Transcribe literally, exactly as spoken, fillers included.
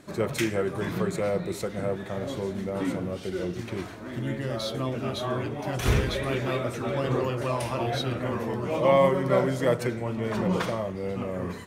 Jeff Teague had a great first half, but second half we kind of slowed him down some. I think that was the key. Can you guys smell this? You're in tenth place right now. If you're playing really well, how do you see it going forward? Uh, you know, we just got to take one game at a time, man. Uh,